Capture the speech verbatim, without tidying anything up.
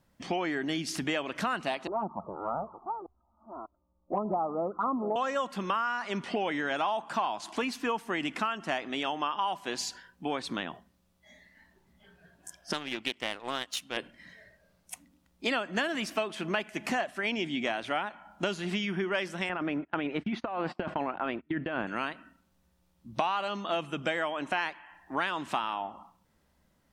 employer needs to be able to contact an applicant, right? One guy wrote, I'm loyal to my employer at all costs. Please feel free to contact me on my office voicemail. Some of you will get that at lunch, but, you know, none of these folks would make the cut for any of you guys, right? Those of you who raised the hand, I mean, I mean, if you saw this stuff on, I mean, you're done, right? Bottom of the barrel. In fact, round file.